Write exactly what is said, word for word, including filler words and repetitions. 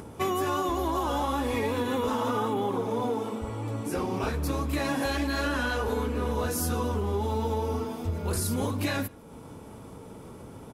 زورتك هناء وسرور واسمك